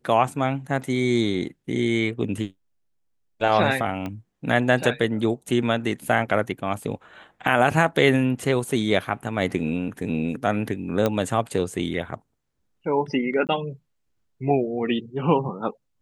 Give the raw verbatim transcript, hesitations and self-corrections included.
กอสมั้งถ้าที่ที่คุณทีเล่าใช่ให้ฟังนั่นน่าจะเป็นใช่ยุคที่มาดริดสร้างกาลาติกอสอยู่อ่ะแล้วถ้าเป็นเชลซีอะครับทำไมถึงถึงตอนถึงเริ่มมาชอบเชลซีอะครับ เชลซีก็ต้องมูรินโญ่ครับ